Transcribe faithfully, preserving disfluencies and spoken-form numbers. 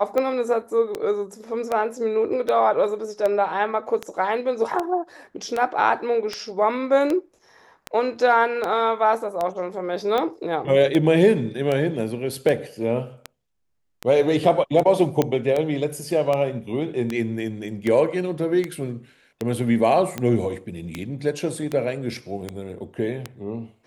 aufgenommen. Das hat so, so fünfundzwanzig Minuten gedauert oder so, bis ich dann da einmal kurz rein bin, so mit Schnappatmung geschwommen bin. Und dann äh, war es das auch schon für mich, ne? Ja. Aber ja, immerhin, immerhin, also Respekt, ja. Weil ich habe ich hab auch so einen Kumpel, der irgendwie letztes Jahr war er in, Grön, in, in, in, in Georgien unterwegs und da meinte so, wie war's? Na ja, ich bin in jeden Gletschersee da reingesprungen. Okay, ja.